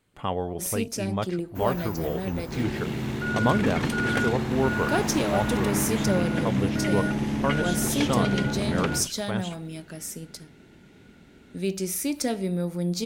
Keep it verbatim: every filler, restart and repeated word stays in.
power will play a much larger role in the future. Among them, Philip Warburg, author of the published book Harness the Sun, America's Quest. Viti sita vimevunjika.